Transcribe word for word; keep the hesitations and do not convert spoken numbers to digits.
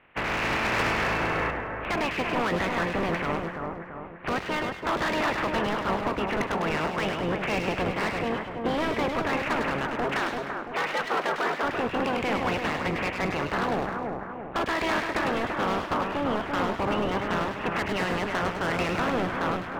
下面是新闻的详细内容。昨天，澳大利亚储备银行货币政策委员会一致决定加息，以应对不断上涨的通胀。加息后的官方现金利率为百分之三点八五。澳大利亚四大银行、澳新银行、国民银行、西太平洋银行和联邦银行